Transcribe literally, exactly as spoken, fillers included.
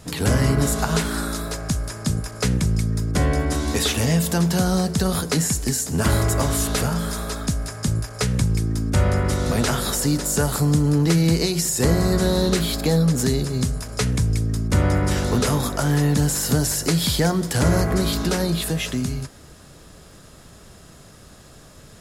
Kleines Ach, es schläft am Tag, doch ist es nachts oft wach. Mein Ach sieht Sachen, die ich selber nicht gern sehe. Und auch all das, was ich am Tag nicht gleich verstehe.